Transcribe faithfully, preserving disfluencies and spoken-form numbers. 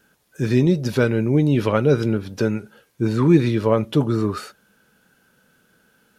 Din i d-banen wid yebɣan ad nebdden d wid yebɣan tugdut.